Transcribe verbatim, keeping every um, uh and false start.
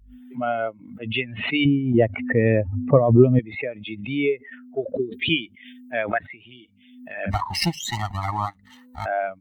جنسی یک پرابلم بسیار جدی حقوقی و صحی بخصوص صحت روان